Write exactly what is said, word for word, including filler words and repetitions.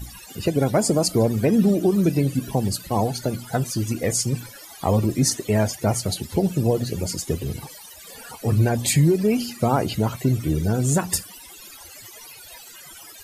Ich hätte gedacht, weißt du was, Gordon, wenn du unbedingt die Pommes brauchst, dann kannst du sie essen, aber du isst erst das, was du punkten wolltest, und das ist der Döner. Und natürlich war ich nach dem Döner satt.